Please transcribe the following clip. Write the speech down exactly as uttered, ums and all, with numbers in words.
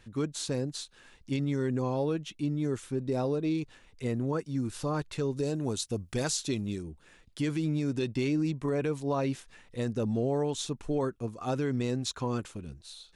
good sense, in your knowledge, in your fidelity, and what you thought till then was the best in you, giving you the daily bread of life and the moral support of other men's confidence.